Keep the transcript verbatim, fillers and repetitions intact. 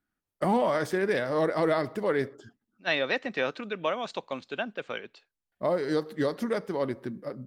Ja, jag ser det. Har, har det alltid varit... Nej, jag vet inte. Jag trodde det bara var Stockholmsstudenter förut. Ja, jag, jag trodde att det var lite